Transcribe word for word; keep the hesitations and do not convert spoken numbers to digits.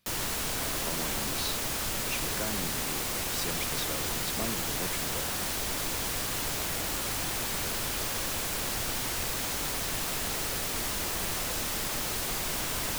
по-моему, с учениками и всем, что связано с магией. В общем-то,